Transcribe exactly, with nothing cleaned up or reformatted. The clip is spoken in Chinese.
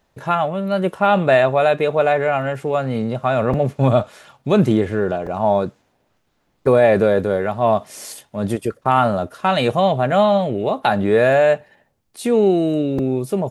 看，我说那就看呗，回来别回来这让人说你你好像有什么问题似的。然后对对对，然后我就去看了，看了以后，反正我感觉就这么